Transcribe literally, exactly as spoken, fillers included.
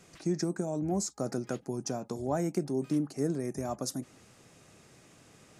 कि जो कि ऑलमोस्ट कत्ल तक पहुंचा। तो हुआ ये कि दो टीम खेल रहे थे आपस में